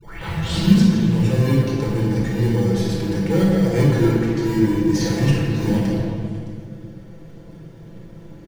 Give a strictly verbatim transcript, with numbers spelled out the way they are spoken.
J'avais peut-être un peu d'accueillir ces spectateurs avec toutes les, les services que nous pouvons apprendre.